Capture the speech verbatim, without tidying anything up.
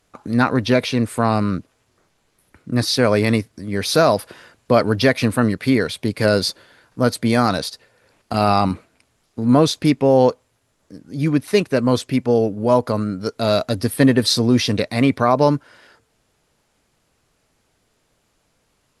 not rejection from necessarily any yourself, but rejection from your peers. Because let's be honest, um, most people, you would think that most people welcome the, uh, a definitive solution to any problem.